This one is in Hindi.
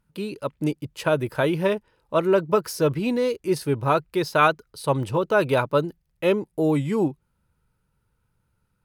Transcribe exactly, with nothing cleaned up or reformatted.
की अपनी इच्छा दिखाई है और लगभग सभी ने इस विभाग के साथ समझौता ज्ञापन एमओयू